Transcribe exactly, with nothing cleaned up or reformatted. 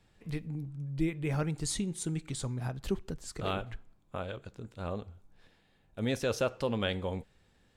Det, det, det har inte synts så mycket som jag hade trott att det skulle ha gjort. Nej, jag vet inte här nu. Jag minns att jag sett honom en gång